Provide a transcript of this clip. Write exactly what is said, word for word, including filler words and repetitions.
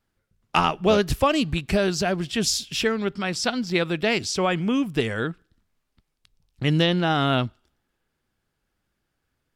Uh, well, it's funny because I was just sharing with my sons the other day. So I moved there, and then uh,